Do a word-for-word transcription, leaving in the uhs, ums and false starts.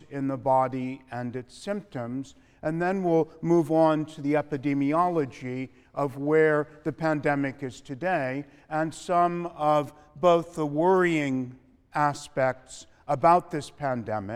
in the body and its symptoms, and then we'll move on to the epidemiology of where the pandemic is today and some of both the worrying aspects about this pandemic